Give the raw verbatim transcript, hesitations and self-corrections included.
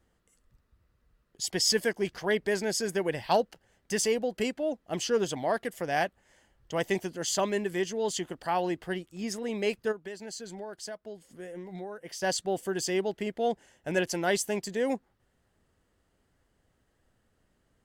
specifically create businesses that would help disabled people. I'm sure there's a market for that. Do I think that there's some individuals who could probably pretty easily make their businesses more acceptable, more accessible for disabled people, and that it's a nice thing to do?